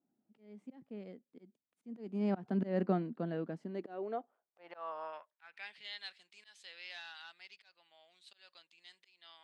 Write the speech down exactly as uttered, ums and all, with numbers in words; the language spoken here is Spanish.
Que decías que eh, siento que tiene bastante que ver con, con la educación de cada uno, pero acá en general en Argentina se ve a América como un solo continente y no